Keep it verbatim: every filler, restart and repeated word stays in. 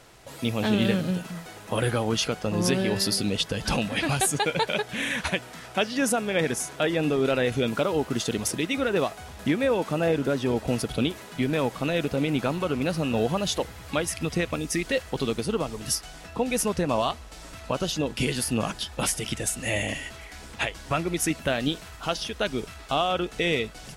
日本酒入れるみたいな、うんうん、あれが美味しかったのでぜひおすすめしたいと思いますはい、はちじゅうさんメガヘルツ アイアンド うらら エフエム からお送りしておりますレディグラでは夢を叶えるラジオをコンセプトに夢を叶えるために頑張る皆さんのお話と毎月のテーマについてお届けする番組です。今月のテーマは私の芸術の秋は素敵ですね。はい、番組ツイッターにハッシュタグ アールエー